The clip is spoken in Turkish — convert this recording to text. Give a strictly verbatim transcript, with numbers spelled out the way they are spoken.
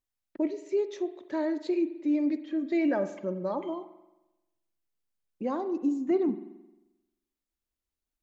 Polisiye çok tercih ettiğim bir tür değil aslında ama yani izlerim.